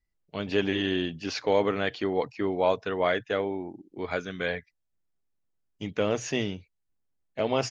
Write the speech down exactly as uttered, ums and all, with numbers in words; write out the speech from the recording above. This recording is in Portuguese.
onde ele descobre, né, que o, que o Walter White é o, o Heisenberg. Então, assim, é uma